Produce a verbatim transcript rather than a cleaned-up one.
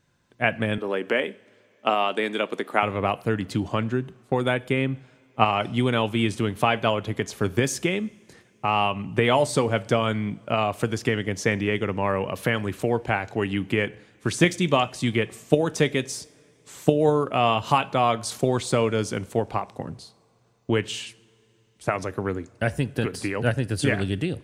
at Mandalay Bay. Uh, they ended up with a crowd of about thirty-two hundred for that game. Uh, U N L V is doing five dollar tickets for this game. Um, they also have done, uh, for this game against San Diego tomorrow, a family four-pack where you get, for sixty bucks, you get four tickets, four uh, hot dogs, four sodas, and four popcorns, which sounds like a really I think that's, good deal. I think that's a yeah. really good deal.